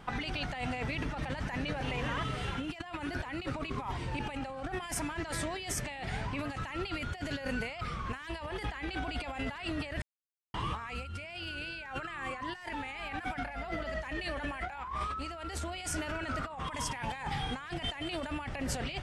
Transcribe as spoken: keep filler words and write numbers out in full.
பப்ளிக்ல எங்கள் வீட்டு பக்கத்தில் தண்ணி வரலைன்னா இங்கே தான் வந்து தண்ணி பிடிப்போம். இப்போ இந்த ஒரு மாசமா இந்த சூயஸ்க்கு இவங்க தண்ணி விற்றதுலேருந்து நாங்கள் வந்து தண்ணி பிடிக்க வந்தால் இங்கே இருக்க ஜேஇ அவனை எல்லாருமே என்ன பண்ணுறாங்க, உங்களுக்கு தண்ணி விட மாட்டோம், இது வந்து சூயஸ் நிறுவனத்துக்கு ஒப்படைச்சிட்டாங்க, நாங்கள் தண்ணி விட மாட்டோன்னு சொல்லி